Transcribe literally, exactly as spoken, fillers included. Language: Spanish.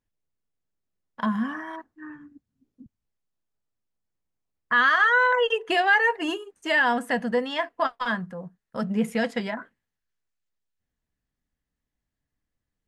Ah, ¡ay, qué maravilla! O sea, ¿tú tenías cuánto? ¿O dieciocho ya?